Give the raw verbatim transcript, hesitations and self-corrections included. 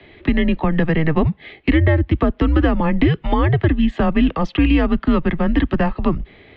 பின்னணி கொண்டவர் எனவும் இரண்டாயிரத்தி பத்தொன்பதாம் ஆண்டு மாணவர் விசாவில் ஆஸ்திரேலியாவுக்கு அவர் வந்திருப்பதாகவும்